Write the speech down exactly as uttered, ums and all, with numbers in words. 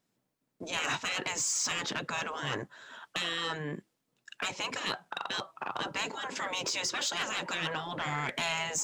Yeah, that is such a good one. Um, I think a, a, a big one for me too, especially as I've gotten older, is